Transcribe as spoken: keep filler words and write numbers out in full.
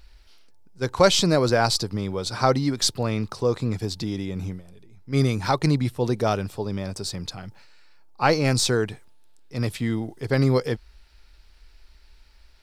The question that was asked of me was, how do you explain cloaking of his deity and humanity? Meaning, how can he be fully God and fully man at the same time? I answered, and if you, if anyone, if